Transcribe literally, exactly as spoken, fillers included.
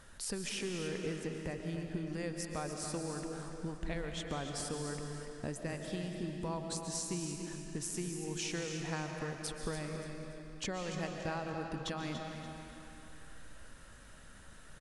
So sure is it that he who lives by the sword will perish by the sword, as that he who balks the sea, the sea will surely have for its prey. Charlie had battle with the giant